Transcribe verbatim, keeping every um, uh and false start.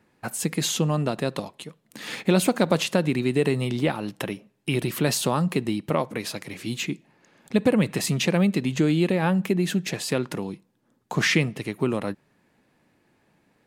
ragazze che sono andate a Tokyo e la sua capacità di rivedere negli altri il riflesso anche dei propri sacrifici le permette sinceramente di gioire anche dei successi altrui, cosciente che quello raggiunto